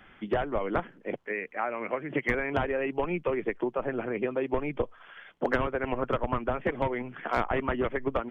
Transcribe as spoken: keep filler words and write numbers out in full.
Villalba, ¿verdad? Este, a lo mejor si se queda en el área de Aybonito y se reclutas en la región de Aybonito, porque no tenemos nuestra comandancia en Joven, hay mayor reclutamiento